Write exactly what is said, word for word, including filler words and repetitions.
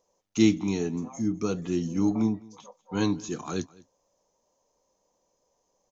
Gegenüber der Jugend, wenn sie alt